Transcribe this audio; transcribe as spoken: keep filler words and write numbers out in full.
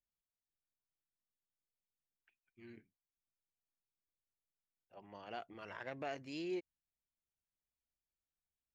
مم. طب ما لا، ما الحاجات بقى دي.